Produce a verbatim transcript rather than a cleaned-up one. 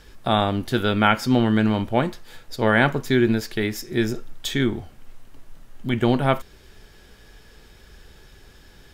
um, to the maximum or minimum point. So our amplitude in this case is two. We don't have to